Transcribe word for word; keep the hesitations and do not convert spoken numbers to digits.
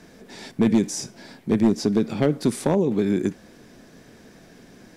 maybe it's maybe it's a bit hard to follow, but it,